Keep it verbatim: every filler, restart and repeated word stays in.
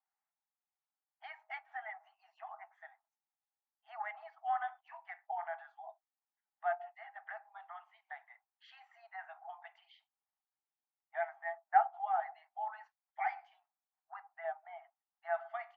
His Excellency is your Excellency. He, when he's honored, you get honored as well. But today the black women don't see it like that. She sees it as a competition. You understand? That's why they're always fighting with their men. They are fighting